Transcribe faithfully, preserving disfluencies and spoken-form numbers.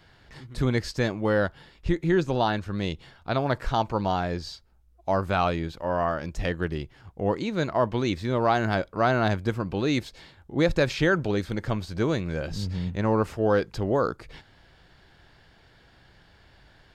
mm-hmm. to an extent where here, here's the line for me. I don't want to compromise our values or our integrity or even our beliefs. You know, Ryan and I, Ryan and I have different beliefs. We have to have shared beliefs when it comes to doing this mm-hmm. in order for it to work.